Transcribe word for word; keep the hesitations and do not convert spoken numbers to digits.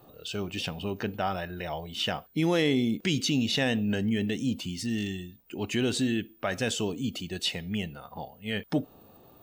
所以我就想说跟大家来聊一下，因为毕竟现在能源的议题是我觉得是摆在所有议题的前面啊，因为不